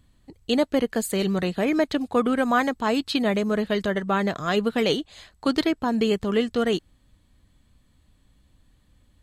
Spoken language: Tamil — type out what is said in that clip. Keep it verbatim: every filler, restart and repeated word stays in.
இனப்பெருக்க செயல்முறைகள் மற்றும் கொடூரமான பயிற்சி நடைமுறைகள் தொடர்பான ஆய்வுகளை குதிரை பந்தய தொழில்துறை